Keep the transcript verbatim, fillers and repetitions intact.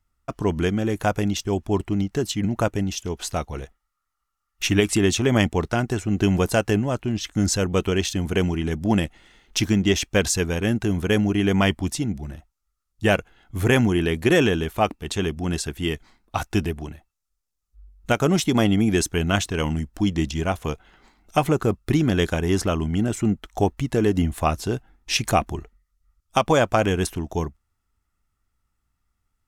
problemele ca pe niște oportunități și nu ca pe niște obstacole. Și lecțiile cele mai importante sunt învățate nu atunci când sărbătorești în vremurile bune, ci când ești perseverent în vremurile mai puțin bune. Iar vremurile grele le fac pe cele bune să fie atât de bune. Dacă nu știi mai nimic despre nașterea unui pui de girafă, află că primele care ies la lumină sunt copitele din față și capul. Apoi apare restul corpului.